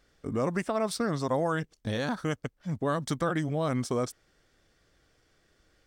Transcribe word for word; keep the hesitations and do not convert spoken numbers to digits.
That'll be coming up soon, so don't worry. Yeah. We're up to thirty-one, so that's